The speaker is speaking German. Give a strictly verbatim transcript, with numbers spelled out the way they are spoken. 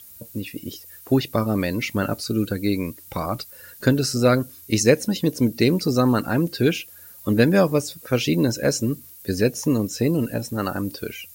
nicht wie ich. Furchtbarer Mensch, mein absoluter Gegenpart. Könntest du sagen, ich setze mich jetzt mit dem zusammen an einem Tisch und wenn wir auch was Verschiedenes essen, wir setzen uns hin und essen an einem Tisch.